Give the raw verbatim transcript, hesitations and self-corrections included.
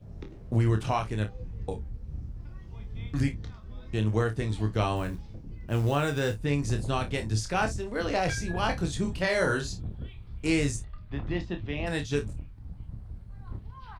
we were talking about the and where things were going, and one of the things that's not getting discussed, and really I see why, because who cares, is the disadvantage of